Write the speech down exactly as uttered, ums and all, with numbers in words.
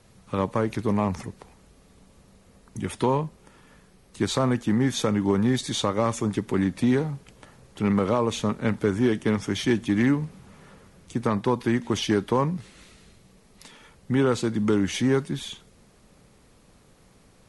αγαπάει και τον άνθρωπο. Γι' αυτό και σαν εκοιμήθησαν οι γονείς της αγάθων και πολιτεία, τον μεγάλωσαν εν παιδεία και εν θυσία Κυρίου, και ήταν τότε είκοσι ετών, μοίρασε την περιουσία της